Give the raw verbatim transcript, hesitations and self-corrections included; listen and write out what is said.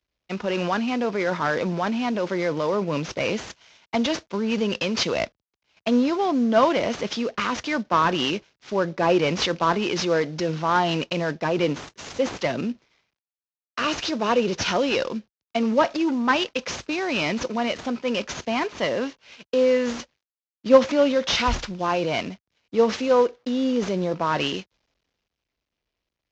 and putting one hand over your heart and one hand over your lower womb space and just breathing into it. And you will notice if you ask your body for guidance, your body is your divine inner guidance system, ask your body to tell you. And what you might experience when it's something expansive is you'll feel your chest widen. You'll feel ease in your body.